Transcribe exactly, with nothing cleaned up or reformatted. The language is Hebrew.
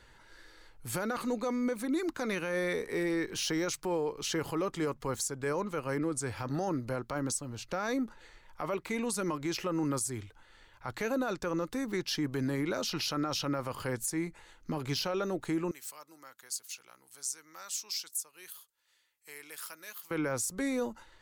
ואנחנו גם מבינים כנראה שיש פה, שיכולות להיות פה הפסדי הון, וראינו את זה המון ב-אלפיים עשרים ושתיים, אבל כאילו זה מרגיש לנו נזיל. הקרן האלטרנטיבית שהיא בנעילה של שנה, שנה וחצי, מרגישה לנו כאילו נפרדנו מהכסף שלנו, וזה משהו שצריך לחנך ולהסביר,